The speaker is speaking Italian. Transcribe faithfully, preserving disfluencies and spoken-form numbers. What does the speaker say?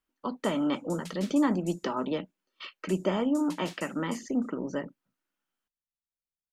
Ottenne una trentina di vittorie, criterium e kermesse incluse.